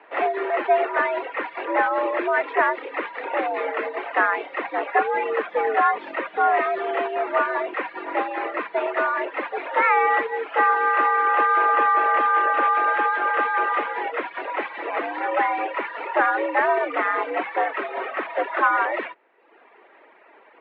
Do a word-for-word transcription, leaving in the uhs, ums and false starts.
They might no more trust in the sky. They're going to rush for anyone dancing on the sand getting away from the madness of the cause.